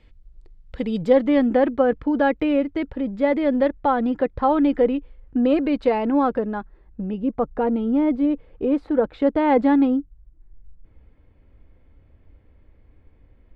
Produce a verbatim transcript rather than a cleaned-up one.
Freezer दे अंदर बर्फु दा ढेर ते फ्रिज्जै दे अंदर पानी कट्ठा होने करी में बेचैन होआ करनां, मिगी पक्का नेईं ऐ जे एह् सुरक्षत ऐ जां नेईं।